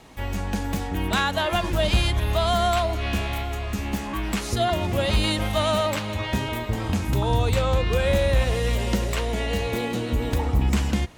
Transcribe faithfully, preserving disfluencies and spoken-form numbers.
Father, I'm grateful, so grateful for your grace.